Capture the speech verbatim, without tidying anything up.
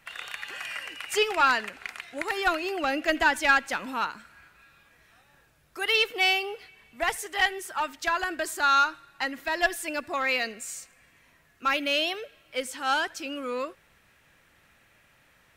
今晚我会用英文跟大家讲话。Good evening, residents of Jalan Besar and fellow Singaporeans. My name is He Ting Ru.